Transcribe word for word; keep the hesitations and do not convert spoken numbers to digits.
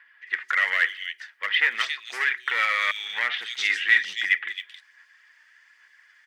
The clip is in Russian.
И в кровати. Вообще, насколько ваша с ней жизнь переплетена?